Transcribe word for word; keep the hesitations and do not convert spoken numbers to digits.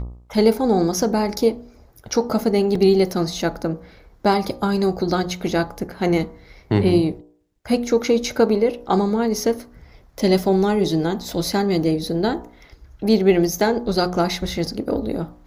Telefon olmasa belki çok kafa dengi biriyle tanışacaktım. Belki aynı okuldan çıkacaktık. Hani Hı hı. e, pek çok şey çıkabilir ama maalesef telefonlar yüzünden, sosyal medya yüzünden birbirimizden uzaklaşmışız gibi oluyor.